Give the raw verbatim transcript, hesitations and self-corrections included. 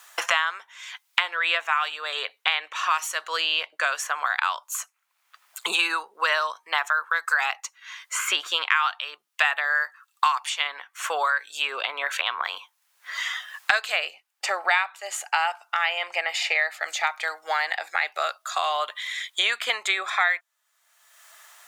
with them and reevaluate and possibly go somewhere else. You will never regret seeking out a better option for you and your family. Okay, to wrap this up, I am going to share from chapter one of my book called You Can Do Hard